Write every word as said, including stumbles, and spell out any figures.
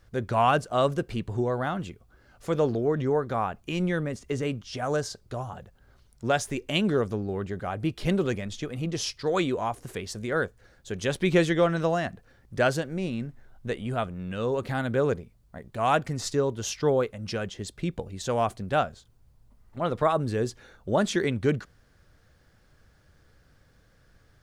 the gods of the people who are around you. For the Lord your God in your midst is a jealous God, lest the anger of the Lord your God be kindled against you and he destroy you off the face of the earth. So just because you're going into the land doesn't mean that you have no accountability, right? God can still destroy and judge his people. He so often does. One of the problems is once you're in good